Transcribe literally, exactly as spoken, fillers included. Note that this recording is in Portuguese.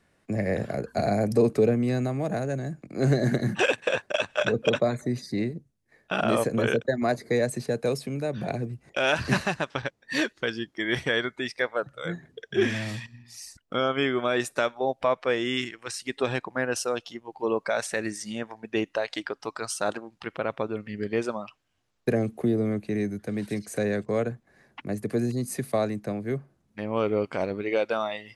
É, a, a doutora é minha namorada, né? Botou pra assistir. Ah, Nessa, pô. nessa temática aí, assistir até os filmes da Barbie. Ah, pode crer, aí não tem escapatória. Não. Meu amigo, mas tá bom o papo aí. Eu vou seguir tua recomendação aqui, vou colocar a sériezinha, vou me deitar aqui que eu tô cansado e vou me preparar pra dormir, beleza, mano? Tranquilo, meu querido. Também tenho que sair agora. Mas depois a gente se fala então, viu? Demorou, cara. Obrigadão aí.